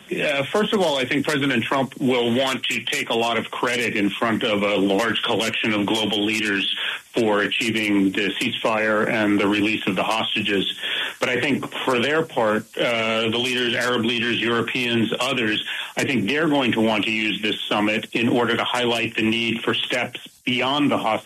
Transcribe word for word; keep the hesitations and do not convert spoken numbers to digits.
Uh, first of all, I think President Trump will want to take a lot of credit in front of a large collection of global leaders for achieving the ceasefire and the release of the hostages. But I think for their part, uh, the leaders, Arab leaders, Europeans, others, I think they're going to want to use this summit in order to highlight the need for steps beyond the hostage